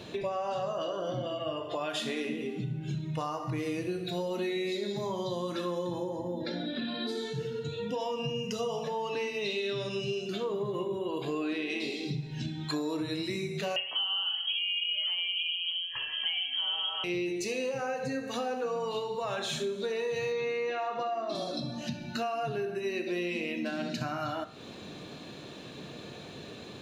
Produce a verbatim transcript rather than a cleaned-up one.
পাশে পাপের পরে মরণ, বন্ধ মনে অন্ধ হয়ে করলি যে আজ ভালোবাসবে আবার কাল দেবে না ঠা